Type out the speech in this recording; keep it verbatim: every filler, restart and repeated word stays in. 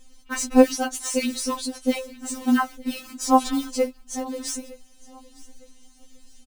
I suppose that's the same sort of thing as an apple being salted into so Lucy.